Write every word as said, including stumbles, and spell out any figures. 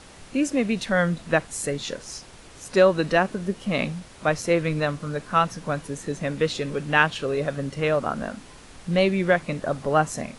These may be termed vexatious. Still, the death of the king, by saving them from the consequences his ambition would naturally have entailed on them, may be reckoned a blessing,